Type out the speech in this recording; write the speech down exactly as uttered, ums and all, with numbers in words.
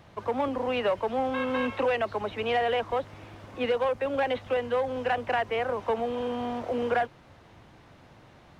Como un ruido, como un trueno, como si viniera de lejos, y de golpe un gran estruendo, un gran cráter, como un, un gran...